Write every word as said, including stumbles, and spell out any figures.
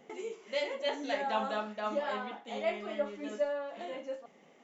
then just like dump dump dump everything and then you just